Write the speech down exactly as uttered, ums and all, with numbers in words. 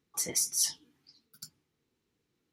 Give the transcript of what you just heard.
cysts.